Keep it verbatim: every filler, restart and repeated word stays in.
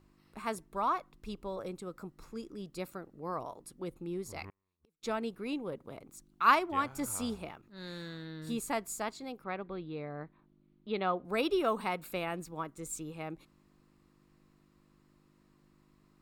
has brought people into a completely different world with music. Mm-hmm. If Johnny Greenwood wins, I want yeah. to see him. Mm. He's had such an incredible year. You know, Radiohead fans want to see him.